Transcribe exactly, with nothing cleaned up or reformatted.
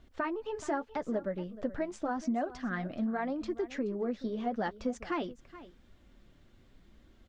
Finding himself at liberty, the prince lost no time in running to the tree where he had left his kite.